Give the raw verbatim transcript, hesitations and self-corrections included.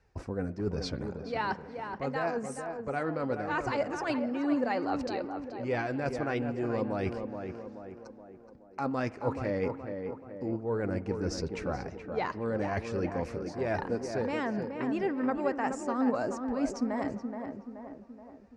if we're gonna do this or not. Yeah, yeah. But, and that, that was, that was, but I remember that. That's, I, that's when I knew that I loved you. Yeah, and that's yeah, when I knew when I'm, I like, I'm like, I'm like, okay, okay, we're gonna give this a try. Yeah, we're gonna actually go for this. Yeah, that's it. Man, I need to remember what that song was. Boyz two Men.